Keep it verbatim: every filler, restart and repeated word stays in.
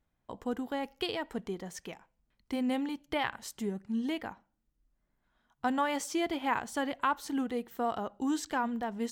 og på at du reagerer på det, der sker. Det er nemlig der styrken ligger. Og når jeg siger det her, så er det absolut ikke for at udskamme dig, hvis